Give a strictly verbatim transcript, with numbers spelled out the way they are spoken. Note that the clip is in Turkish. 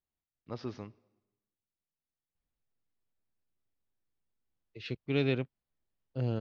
Nasılsın? Teşekkür ederim.